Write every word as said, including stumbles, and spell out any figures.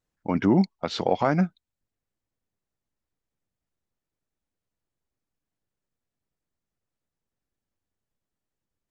Und du? Hast du auch eine?